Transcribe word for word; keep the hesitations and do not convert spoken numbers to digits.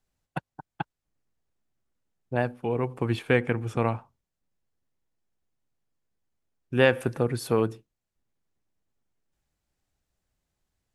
لعب في اوروبا مش فاكر بصراحة. لعب في الدوري السعودي.